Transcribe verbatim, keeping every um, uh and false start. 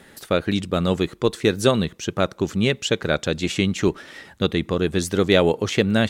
Liczba nowych potwierdzonych przypadków nie przekracza dziesięciu. Do tej pory wyzdrowiało osiemnaście